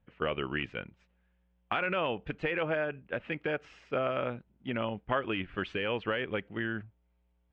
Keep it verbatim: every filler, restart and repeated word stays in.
for other reasons. I don't know. Potato Head, I think that's, uh, you know, partly for sales, right? Like we're